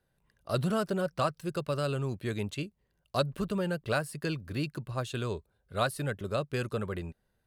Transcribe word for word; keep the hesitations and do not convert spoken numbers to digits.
అధునాతన తాత్విక పదాలను ఉపయోగించి అద్భుతమైన క్లాసికల్ గ్రీక్ భాషలో రాసినట్లుగా పేర్కొనబడింది.